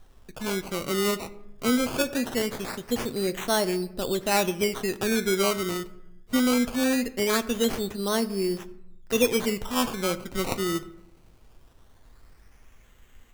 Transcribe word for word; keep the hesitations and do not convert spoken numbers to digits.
the concert, and was, under circumstances sufficiently exciting, but without evincing any bewilderment, he maintained, in opposition to my views, that it was impossible to proceed.